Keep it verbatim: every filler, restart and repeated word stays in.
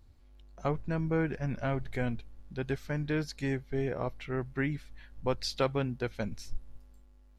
Outnumbered and outgunned, the defenders gave way after a brief but stubborn defense.